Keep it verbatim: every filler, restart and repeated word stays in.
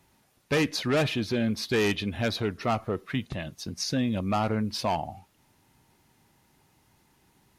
Bates rushes on stage and has her drop her pretense and sing a modern song.